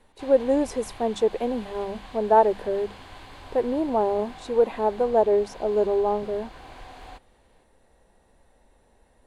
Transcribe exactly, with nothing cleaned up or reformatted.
She would lose his friendship anyhow, when that occurred, but meanwhile she would have the letters a little longer.